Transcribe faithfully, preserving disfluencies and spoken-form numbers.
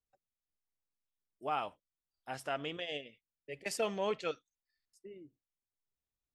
Wow, hasta a mí me... Es que son muchos. Sí.